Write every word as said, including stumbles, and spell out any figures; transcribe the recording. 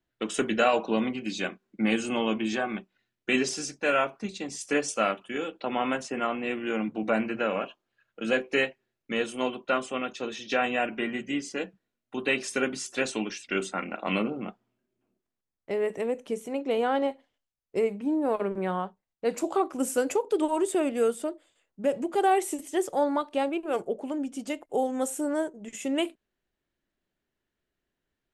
Yoksa bir daha okula mı gideceğim? Mezun olabileceğim mi? Belirsizlikler arttığı için stres de artıyor. Tamamen seni anlayabiliyorum. Bu bende de var. Özellikle mezun olduktan sonra çalışacağın yer belli değilse bu da ekstra bir stres oluşturuyor sende. Anladın mı? Evet, evet, kesinlikle yani e, bilmiyorum ya. Ya çok haklısın. Çok da doğru söylüyorsun. Ve bu kadar stres olmak, yani bilmiyorum, okulun bitecek olmasını düşünmek